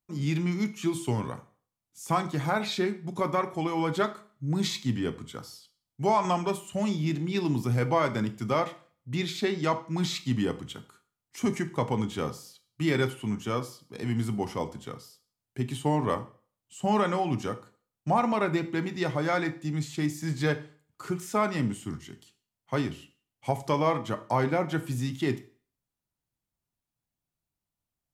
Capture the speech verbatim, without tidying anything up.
yirmi üç yıl sonra sanki her şey bu kadar kolay olacakmış gibi yapacağız. Bu anlamda son yirmi yılımızı heba eden iktidar bir şey yapmış gibi yapacak. Çöküp kapanacağız, bir yere tutunacağız ve evimizi boşaltacağız. Peki sonra? Sonra ne olacak? Marmara depremi diye hayal ettiğimiz şey sizce kırk saniye mi sürecek? Hayır. Haftalarca, aylarca fiziki etki